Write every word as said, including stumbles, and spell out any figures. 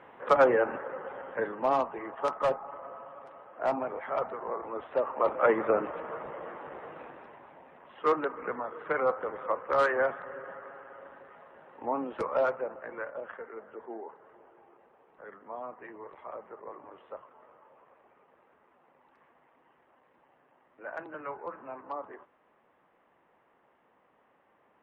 غاية الماضي فقط أم الحاضر والمستقبل أيضا؟ صلب لمغفرة الخطايا منذ آدم إلى آخر الدهور، الماضي والحاضر والمستقبل. لأن لو قلنا الماضي